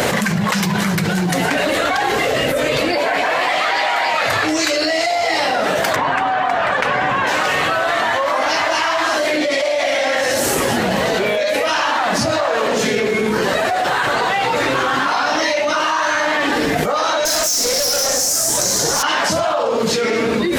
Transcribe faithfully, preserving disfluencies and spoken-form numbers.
I told you.